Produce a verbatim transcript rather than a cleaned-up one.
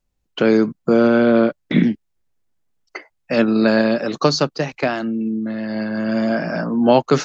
طيب آه، ال- القصة بتحكي عن آه، مواقف